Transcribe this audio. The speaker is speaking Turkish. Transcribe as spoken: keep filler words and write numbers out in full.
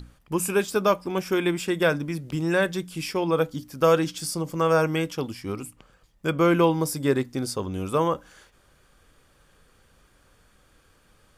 Bu süreçte de aklıma şöyle bir şey geldi. Biz binlerce kişi olarak iktidarı işçi sınıfına vermeye çalışıyoruz. Ve böyle olması gerektiğini savunuyoruz ama